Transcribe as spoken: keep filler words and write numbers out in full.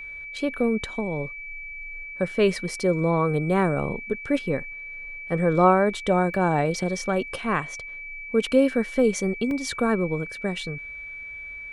She had grown tall. Her face was still long and narrow, but prettier, and her large dark eyes had a slight cast, which gave her face an indescribable expression.